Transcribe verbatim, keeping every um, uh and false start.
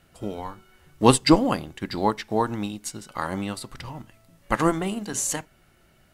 Corps was joined to George Gordon Meade's Army of the Potomac, but remained a separate